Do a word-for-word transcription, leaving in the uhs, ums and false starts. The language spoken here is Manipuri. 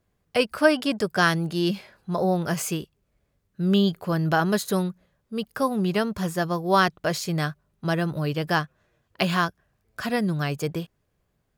ꯑꯩꯈꯣꯏꯒꯤ ꯗꯨꯀꯥꯟꯒꯤ ꯃꯑꯣꯡ ꯑꯁꯤ ꯃꯤ ꯈꯣꯟꯕ ꯑꯃꯁꯨꯡ ꯃꯤꯀꯧ ꯃꯤꯔꯝ ꯐꯖꯕ ꯋꯥꯠꯄ ꯑꯁꯤꯅ ꯃꯔꯝ ꯑꯣꯏꯔꯒ ꯑꯩꯍꯥꯛ ꯈꯔ ꯅꯨꯡꯉꯥꯏꯖꯗꯦ ꯫